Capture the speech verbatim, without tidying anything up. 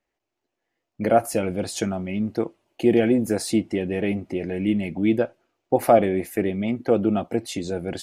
Grazie al versionamento, chi realizza siti aderenti alle linee guida può fare riferimento ad una precisa versione.